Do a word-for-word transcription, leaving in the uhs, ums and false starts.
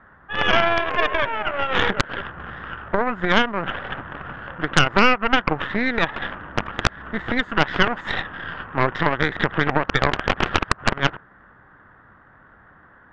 onze anos de casado, né, com filha. Difícil da chance. Uma última vez que eu fui no motel,